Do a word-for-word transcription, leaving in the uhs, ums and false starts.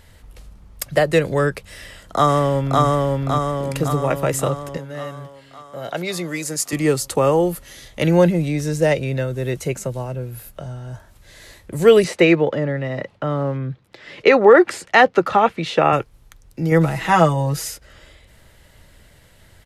that didn't work um um um because the Wi-Fi sucked. And then uh, I'm using Reason Studios twelve. Anyone who uses that, you know that it takes a lot of uh really stable internet. Um it works at the coffee shop near my house.